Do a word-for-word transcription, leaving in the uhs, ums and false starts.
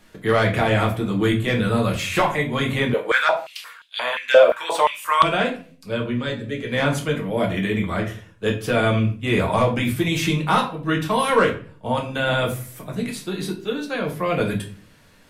You're okay after the weekend, another shocking weekend of weather. And uh, of course on Friday, uh, we made the big announcement, or I did anyway, that um, yeah, I'll be finishing up, retiring on, uh, I think it's, is it Thursday or Friday? The